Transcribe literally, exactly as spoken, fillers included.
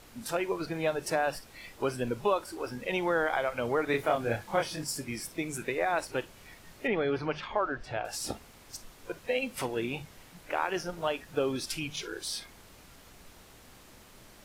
tell you what was going to be on the test. It wasn't in the books. It wasn't anywhere. I don't know where they found the questions to these things that they asked. But anyway, it was a much harder test. But thankfully, God isn't like those teachers.